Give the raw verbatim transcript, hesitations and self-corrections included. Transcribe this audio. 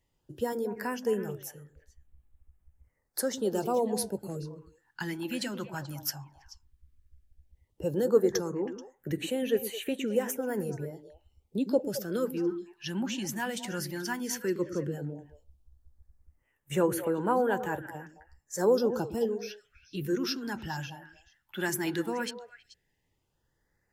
Sypianiem każdej nocy. Coś nie dawało mu spokoju, ale nie wiedział dokładnie co. Pewnego wieczoru, gdy księżyc świecił jasno na niebie, Niko postanowił, że musi znaleźć rozwiązanie swojego problemu. Wziął swoją małą latarkę, założył kapelusz i wyruszył na plażę, która znajdowała się